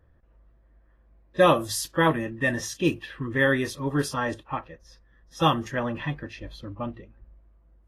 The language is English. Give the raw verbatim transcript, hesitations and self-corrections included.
Doves sprouted, then escaped from various oversized pockets, some trailing handkerchiefs or bunting.